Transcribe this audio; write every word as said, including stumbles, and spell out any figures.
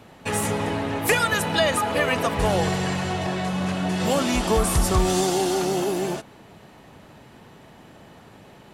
Fill this place, Spirit of God. Holy Ghost, so